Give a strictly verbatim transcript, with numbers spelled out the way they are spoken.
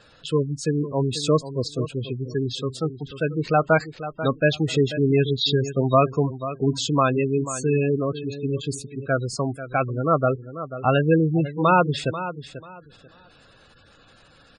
Szło wicemistrzostwo, skończyło się wicemistrzostwem w poprzednich latach. No też musieliśmy mierzyć się z tą walką o utrzymanie, więc no oczywiście nie wszyscy piłkarze są w kadrze nadal, ale wielu z nich ma doświadczenie.